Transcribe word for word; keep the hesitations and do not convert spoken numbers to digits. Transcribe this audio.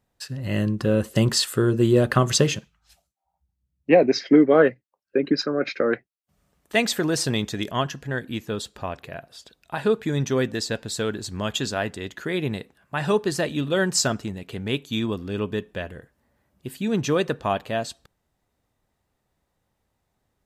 And uh, thanks for the uh, conversation. Yeah, this flew by. Thank you so much, Tori. Thanks for listening to the Entrepreneur Ethos podcast. I hope you enjoyed this episode as much as I did creating it. My hope is that you learned something that can make you a little bit better. If you enjoyed the podcast,